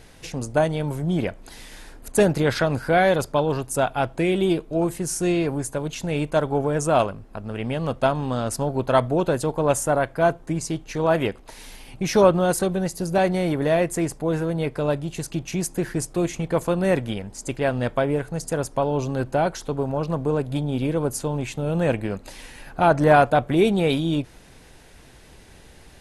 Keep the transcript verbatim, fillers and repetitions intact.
зданием в мире. В центре Шанхая расположатся отели, офисы, выставочные и торговые залы. Одновременно там смогут работать около сорока тысяч человек. Еще одной особенностью здания является использование экологически чистых источников энергии. Стеклянные поверхности расположены так, чтобы можно было генерировать солнечную энергию. А для отопления и